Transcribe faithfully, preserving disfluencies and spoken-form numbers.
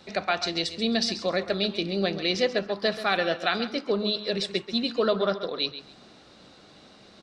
capace di esprimersi correttamente in lingua inglese per poter fare da tramite con i rispettivi collaboratori.